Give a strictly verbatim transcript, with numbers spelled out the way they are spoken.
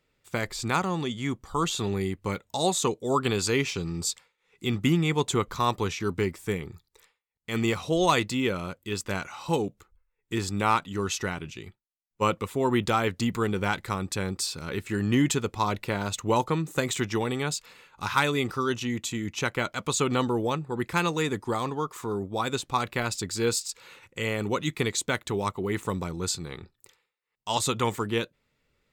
affects not only you personally, but also organizations in being able to accomplish your big thing. And the whole idea is that hope is not your strategy. But before we dive deeper into that content, uh, if you're new to the podcast, welcome. Thanks for joining us. I highly encourage you to check out episode number one, where we kind of lay the groundwork for why this podcast exists and what you can expect to walk away from by listening. Also, don't forget